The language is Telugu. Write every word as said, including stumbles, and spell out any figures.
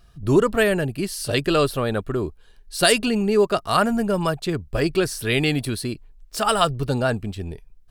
దూర ప్రయాణానికి సైకిల్ అవసరం అయినప్పుడు సైక్లింగ్ని ఒక ఆనందంగా మార్చే బైక్ల శ్రేణిని చూసి చాలా అద్భుతంగా అనిపించింది.